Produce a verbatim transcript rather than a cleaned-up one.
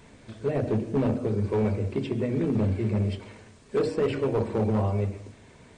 Lehet, hogy unatkozni fognak egy kicsit, de én mindent igenis össze is fogok foglalni.